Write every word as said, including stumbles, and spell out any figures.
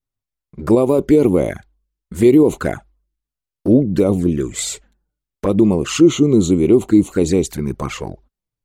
Глава первая. Веревка. «Удавлюсь», — подумал Шишин и за веревкой в хозяйственный пошел.